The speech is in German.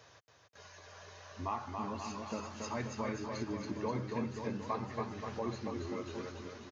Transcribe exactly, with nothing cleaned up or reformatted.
Magnus, das zeitweise zu den bedeutendsten Bankern in Preußen gehörte.